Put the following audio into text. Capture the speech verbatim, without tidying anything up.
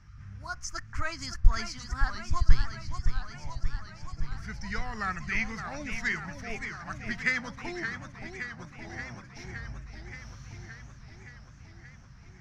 What's the craziest place you've had whooping? The fifty-yard line of the Eagles' home field before I became a Cougar.